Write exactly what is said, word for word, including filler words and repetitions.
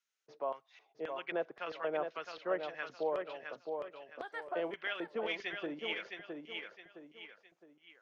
baseball. And looking at the Cubs right now, frustration has bored over. And we barely two weeks into the year.